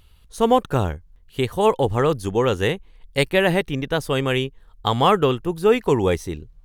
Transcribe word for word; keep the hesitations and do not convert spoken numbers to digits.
চমৎকাৰ! শেষৰ অভাৰত যুৱৰাজে একেৰাহে তিনিটা ছয় মাৰি আমাৰ দলটোক জয়ী কৰোৱাইছিল